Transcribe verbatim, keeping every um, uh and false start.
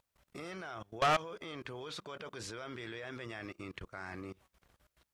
ina waho into usukota kuziva mbilu ya mbenyani into kani